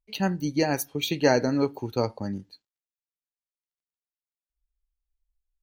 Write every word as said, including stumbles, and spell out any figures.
یک کم دیگه از پشت گردن را کوتاه کنید.